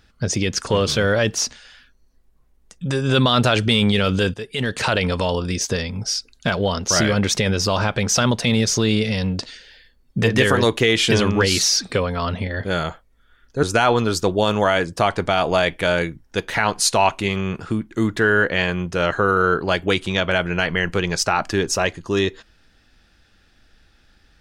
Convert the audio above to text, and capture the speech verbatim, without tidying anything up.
as he gets closer. Mm-hmm. It's the, the montage being, you know, the, the intercutting of all of these things at once. Right. So you understand this is all happening simultaneously, and the different locations. There's a race going on here. Yeah. There's that one. There's the one where I talked about like uh, the Count stalking Uther and uh, her like waking up and having a nightmare and putting a stop to it psychically.